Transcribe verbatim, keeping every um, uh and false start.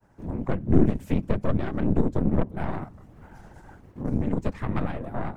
ผมก็ดู Netflix แต่ตอนนี้มันดูจนหมดแล้วมันไม่รู้จะทำอะไรแล้ว